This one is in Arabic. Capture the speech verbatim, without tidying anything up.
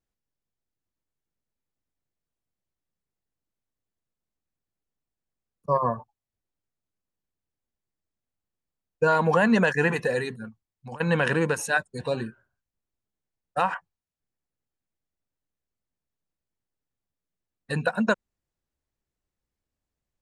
اه، ده مغني مغربي تقريبا. مغني مغربي بس قاعد في ايطاليا. صح. انت انت